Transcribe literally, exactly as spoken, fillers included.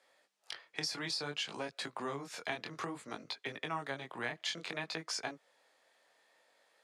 His research led to growth and improvement in inorganic reaction kinetics and